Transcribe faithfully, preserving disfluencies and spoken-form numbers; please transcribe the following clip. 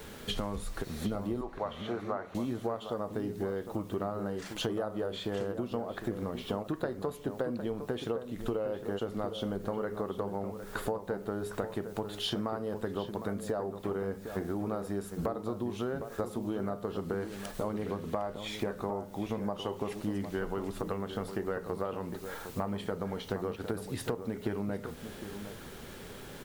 Śląsk na wielu płaszczyznach i zwłaszcza na tej kulturalnej przejawia się dużą aktywnością. Tutaj to stypendium, te środki, które przeznaczymy, tą rekordową kwotę, to jest takie podtrzymanie tego potencjału, który u nas jest bardzo duży. Zasługuje na to, żeby o niego dbać. Jako Urząd Marszałkowski Województwa Dolnośląskiego, jako zarząd mamy świadomość tego, że to jest istotny kierunek